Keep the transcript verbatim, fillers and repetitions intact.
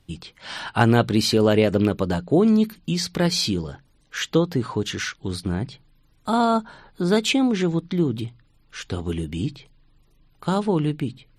Она присела рядом на подоконник и спросила: «Что ты хочешь узнать?» «А зачем живут люди?» «Чтобы любить». «Кого любить?»